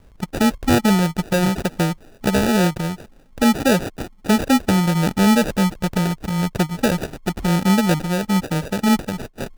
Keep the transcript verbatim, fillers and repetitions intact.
The people who live beside the surface that are eroded consist and continue to be indispensable connections exist between individual and social interests.